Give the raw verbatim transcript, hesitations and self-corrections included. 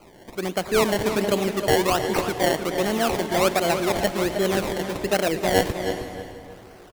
Implementación de este Centro Municipal de Acústica que tenemos, empleado para las diversas mediciones acústicas realizadas.